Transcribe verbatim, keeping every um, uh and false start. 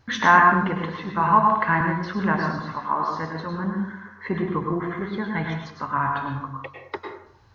Staaten gibt es überhaupt keine Zulassungsvoraussetzungen für die berufliche Rechtsberatung.